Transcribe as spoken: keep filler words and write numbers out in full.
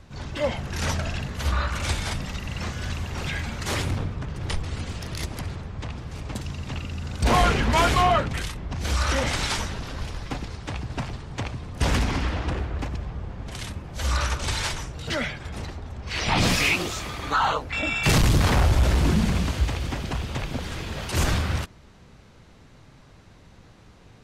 My mark! Catching smoke!